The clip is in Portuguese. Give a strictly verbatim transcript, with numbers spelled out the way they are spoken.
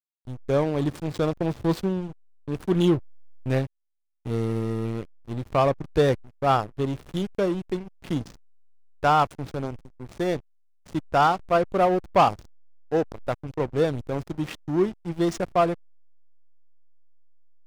Então, ele funciona como se fosse um, um funil, né? É, ele fala para o técnico, ah, verifica item X. Está funcionando cem por cento? Se está, vai para outro passo. Opa, está com problema, então substitui e vê se a falha